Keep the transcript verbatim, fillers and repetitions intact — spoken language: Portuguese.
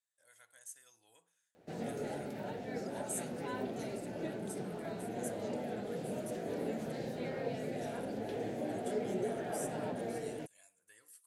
Eu já conheço a Elô. Daí eu fico